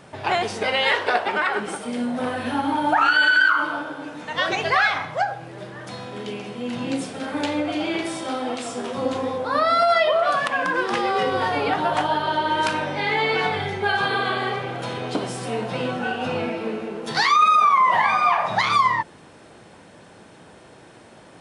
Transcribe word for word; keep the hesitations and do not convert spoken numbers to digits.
Artist na rin. Nakakita! Ay!